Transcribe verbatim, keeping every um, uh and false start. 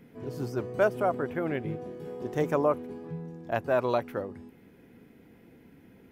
This is the best opportunity to take a look at that electrode.